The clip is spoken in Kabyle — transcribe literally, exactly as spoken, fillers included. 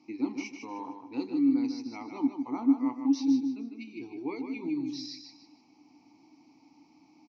إذا مشطور d alemmas neɣ d ameqqran ɣef usentel i yehwan i umsek.